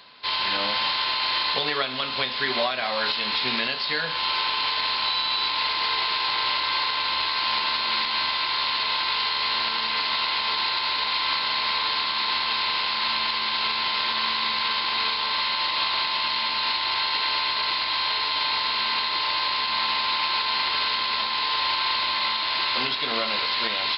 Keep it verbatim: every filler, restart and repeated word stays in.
You know, only run one point three watt hours in two minutes here. I'm just going to run it at three amps.